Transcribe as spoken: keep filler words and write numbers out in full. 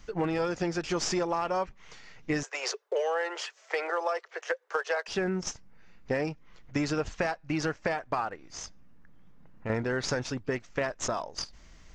one of the other things that you'll see a lot of is these orange finger-like proje projections. Okay, these are the fat. These are fat bodies, and they're essentially big fat cells.